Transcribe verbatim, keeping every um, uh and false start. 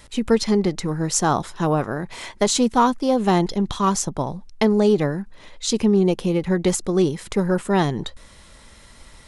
She pretended to herself, however, that she thought the event impossible, and later, she communicated her disbelief to her friend.